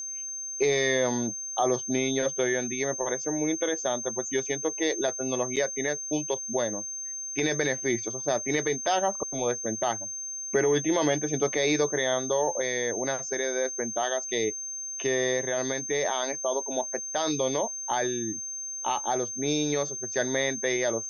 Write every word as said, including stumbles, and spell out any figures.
eh, a los niños de hoy en día. Me parece muy interesante, pues yo siento que la tecnología tiene puntos buenos, tiene beneficios, o sea, tiene ventajas como desventajas, pero últimamente siento que ha ido creando eh, una serie de desventajas que, que realmente han estado como afectando, ¿no? Al, a, a los niños especialmente y a los